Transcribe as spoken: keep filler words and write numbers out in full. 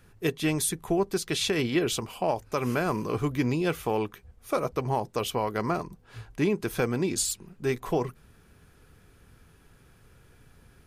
Ett gäng psykotiska tjejer som hatar män och hugger ner folk för att de hatar svaga män. Det är inte feminism, det är kork.